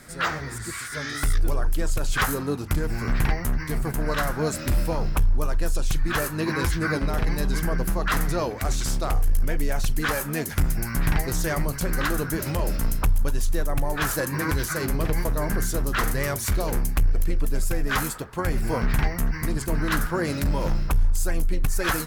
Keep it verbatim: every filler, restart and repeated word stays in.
Well, I guess I should be a little different. Different from what I was before. Well, I guess I should be that nigga that's nigga knocking at this motherfucking door. I should stop. Maybe I should be that nigga that say I'm gonna take a little bit more. But instead I'm always that nigga that say, motherfucker, I'm gonna sell her the damn skull. The people that say they used to pray for me, niggas don't really pray anymore. Same people say they